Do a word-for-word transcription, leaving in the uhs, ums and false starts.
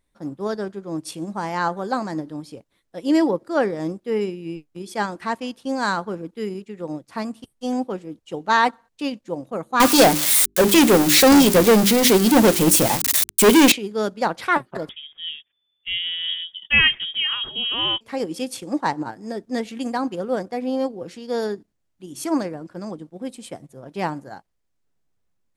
很多的这种情怀啊或浪漫的东西。呃，因为我个人对于像咖啡厅啊，或者对于这种餐厅或者酒吧这种或者花店，呃，这种生意的认知是一定会赔钱，绝对是一个比较差的。他有一些情怀嘛，那那是另当别论。但是因为我是一个理性的人，可能我就不会去选择这样子。